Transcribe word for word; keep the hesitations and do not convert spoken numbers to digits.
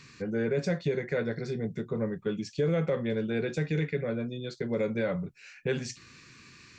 El de derecha quiere que haya crecimiento económico, el de izquierda también, el de derecha quiere que no haya niños que mueran de hambre. El de